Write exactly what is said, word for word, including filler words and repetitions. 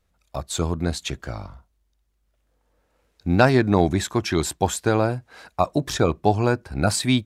A co ho dnes čeká? Najednou vyskočil z postele a upřel pohled na svý